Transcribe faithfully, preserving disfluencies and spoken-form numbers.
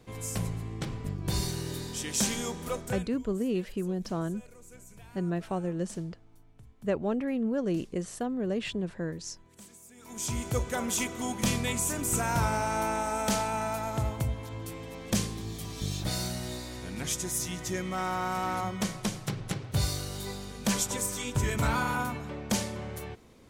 I do believe, he went on, and my father listened, that Wandering Willie is some relation of hers. Naštěstí tě mám, naštěstí tě mám.